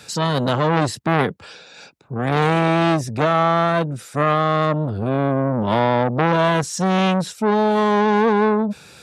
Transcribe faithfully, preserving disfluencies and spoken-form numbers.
Son, the Holy Spirit. Praise God, from whom all blessings flow.